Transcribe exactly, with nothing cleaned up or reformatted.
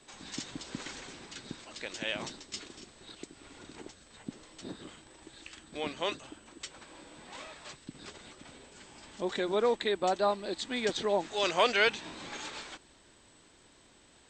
Fucking hell. One hunt. Okay, we're okay, madam. It's me, it's wrong. one hundred.